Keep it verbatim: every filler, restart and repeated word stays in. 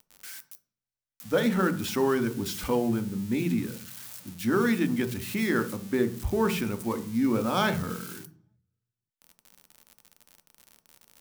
They heard the story that was told in the media. The jury didn't get to hear a big portion of what you and I heard.